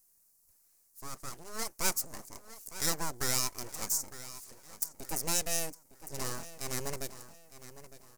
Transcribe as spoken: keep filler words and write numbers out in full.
For, for you know what, that's worth it. I'll go buy it and test it. Because maybe, you know, and I'm gonna be